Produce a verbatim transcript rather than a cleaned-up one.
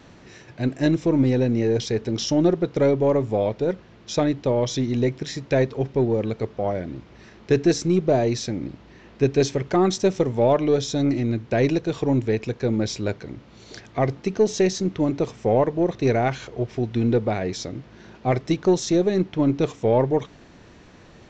In informele nedersettings sonder betroubare water, sanitasie, elektrisiteit of behoorlike paaie nie. Dit is nie behuising nie. Dit is verkanste verwaarlosing en 'n duidelike grondwetlike mislukking. Artikel sesentwintig waarborg die reg op voldoende behuising. Artikel sewe en twintig waarborg